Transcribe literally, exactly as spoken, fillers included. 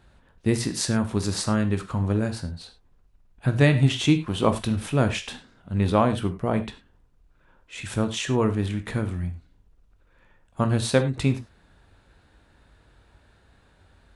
This itself was a sign of convalescence. And then his cheek was often flushed, and his eyes were bright. She felt sure of his recovering. On her seventeenth